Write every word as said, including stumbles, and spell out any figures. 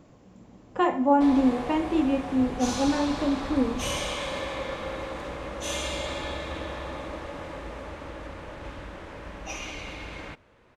Kat Von D, Fenty Beauty and American Crew.